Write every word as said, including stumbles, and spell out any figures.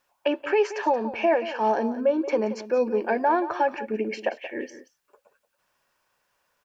A priest home, parish hall, and maintenance building are non-contributing structures.